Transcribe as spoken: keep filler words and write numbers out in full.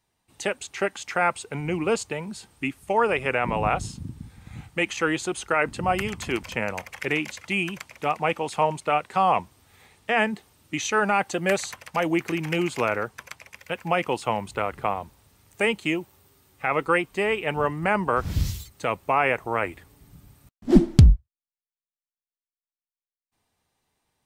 tips, tricks, traps, and new listings before they hit M L S, make sure you subscribe to my YouTube channel at h d dot michaels homes dot com. And be sure not to miss my weekly newsletter at michaels homes dot com. Thank you, have a great day, and remember to buy it right.